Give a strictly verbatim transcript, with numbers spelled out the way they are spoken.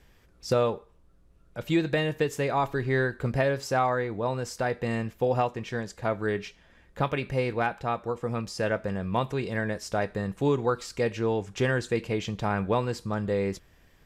So a few of the benefits they offer here: competitive salary, wellness stipend, full health insurance coverage, company paid laptop, work from home setup, and a monthly internet stipend, fluid work schedule, generous vacation time, wellness Mondays,